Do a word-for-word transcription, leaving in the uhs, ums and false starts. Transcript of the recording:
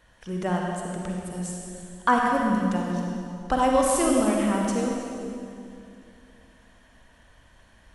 Flidad, said the princess. I couldn't have done it, but I will soon learn how to.